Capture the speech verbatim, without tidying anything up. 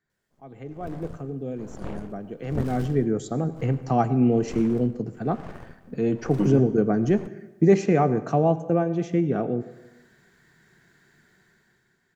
Abi helva ile bile karın doyar insan yani bence. Hem enerji veriyor sana hem tahinin o şey yoğun tadı falan. Ee, çok Hı güzel hı. oluyor bence. Bir de şey abi kahvaltıda bence şey ya o